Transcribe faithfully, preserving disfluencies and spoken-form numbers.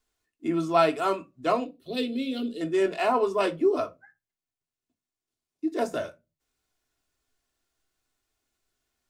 He was like, um, don't play me. Um, and then Al was like, you up. You just a